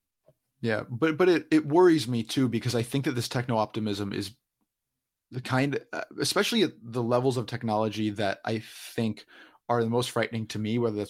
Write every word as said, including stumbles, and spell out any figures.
Yeah, but but it, it worries me too, because I think that this techno-optimism is the kind, especially at the levels of technology that I think are the most frightening to me, whether that's